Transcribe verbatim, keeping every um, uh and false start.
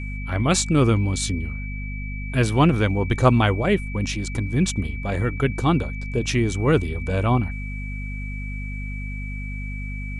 I must know them, Monseigneur, as one of them will become my wife when she has convinced me by her good conduct that she is worthy of that honor.